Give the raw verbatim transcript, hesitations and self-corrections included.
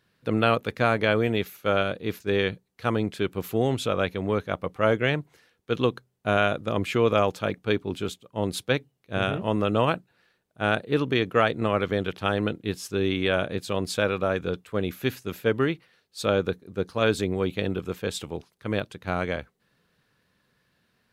them know at the cargo inn if uh, if they're coming to perform so they can work up a program. But look, uh, I'm sure they'll take people just on spec uh, mm-hmm. on the night. Uh, it'll be a great night of entertainment. It's the uh, it's on Saturday the twenty-fifth of February, so the the closing weekend of the festival. Come out to Cargo.